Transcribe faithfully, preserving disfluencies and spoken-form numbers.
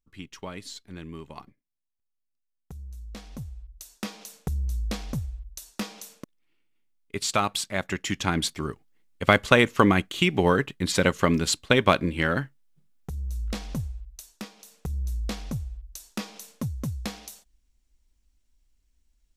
repeat twice, and then move on. It stops after two times through. If I play it from my keyboard instead of from this play button here,